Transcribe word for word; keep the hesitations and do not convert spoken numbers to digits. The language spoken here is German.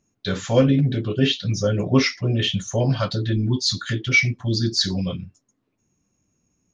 Der vorliegende Bericht in seiner ursprünglichen Form hatte den Mut zu kritischen Positionen.